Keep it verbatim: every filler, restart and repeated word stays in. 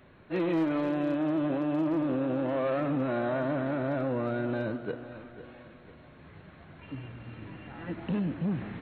وما ولد